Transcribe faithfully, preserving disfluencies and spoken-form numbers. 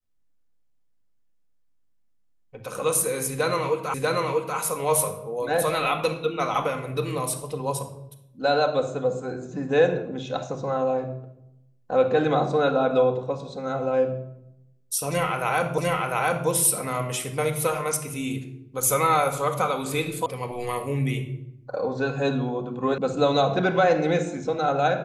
انت خلاص زيدان، انا قلت زيدان انا قلت احسن وسط، هو صانع ماشي. العاب ده من ضمن العاب، من ضمن صفات الوسط. لا لا، بس بس زيدان مش احسن صانع العاب. انا بتكلم عن صانع العاب، لو هو تخصص صانع العاب. صانع العاب، صانع العاب، بص انا مش في دماغي بصراحه ناس كتير، بس انا اتفرجت على اوزيل فتره ما بقوا موهوم بيه. اوزيل حلو ودي بروين، بس لو نعتبر بقى ان ميسي صانع العاب